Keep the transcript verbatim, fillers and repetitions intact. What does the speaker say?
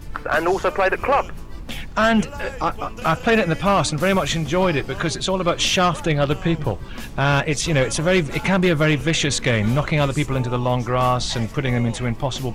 and also played at club. And uh, I, I've played it in the past and very much enjoyed it because it's all about shafting other people. Uh, it's you know it's a very it can be a very vicious game, knocking other people into the long grass and putting them into impossible